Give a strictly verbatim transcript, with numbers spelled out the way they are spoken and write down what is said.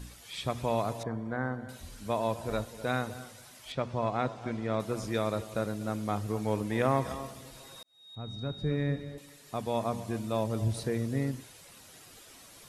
şəfaətindən və axirətdən şəfaət dünyada ziyarətlərindən məhrum olmayaq. Hazreti Əbu Abdullah el-Hüseynin